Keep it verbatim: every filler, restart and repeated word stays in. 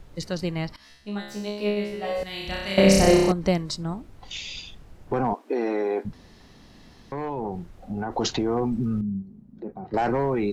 estos diners. Imagine que la Generalitat estareu contents, no? Bueno, eh, una qüestió de parlar-ho i